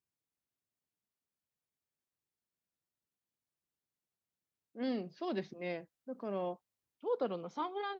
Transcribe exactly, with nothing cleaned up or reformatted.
うん、そうですね。だから、どうだろうな、サンフラン